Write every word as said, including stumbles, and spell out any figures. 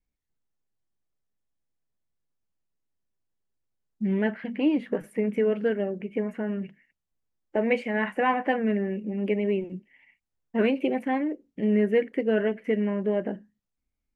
ما تخافيش، بس انتي برضه لو جيتي مثلا، طب ماشي انا هحسبها مثلا من من جانبين. لو انتي مثلا نزلت جربتي الموضوع ده